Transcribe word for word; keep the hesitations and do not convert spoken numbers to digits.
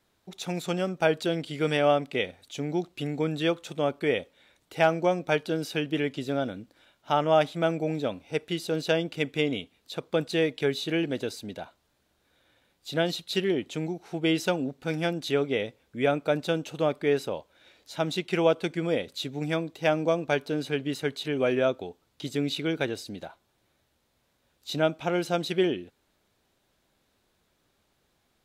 청소년 발전 기금회와 함께 중국 빈곤지역 초등학교에 태양광 발전 설비를 기증하는 한화 희망공정 해피 선샤인 캠페인이 첫 번째 결실을 맺었습니다. 지난 십칠일 중국 후베이성 우평현 지역의 위안간천 초등학교에서 삼십 킬로와트 규모의 지붕형 태양광 발전 설비 설치를 완료하고 기증식을 가졌습니다. 지난 팔월 삼십일